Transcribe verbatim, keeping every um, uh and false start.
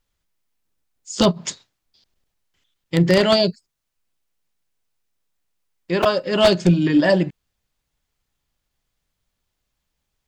بالظبط. انت ايه رايك؟ ايه رايك ايه رايك في ال- الاهلي؟